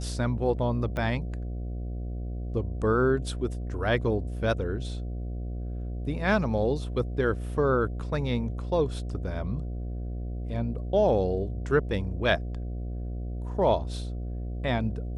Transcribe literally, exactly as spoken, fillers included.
assembled on the bank, the birds with draggled feathers, the animals with their fur clinging close to them, and all dripping wet, cross and